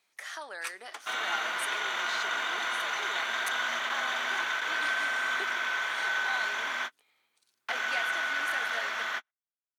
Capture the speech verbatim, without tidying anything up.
colored threads in the machine. So anyway, uh, yeah. um, uh, yeah, Stephanie says that the